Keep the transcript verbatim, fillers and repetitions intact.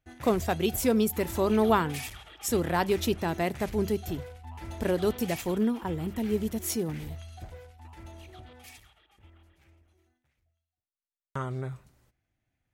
con Fabrizio mister Forno One su radio città aperta punto it. Prodotti da forno a lenta lievitazione. Anna.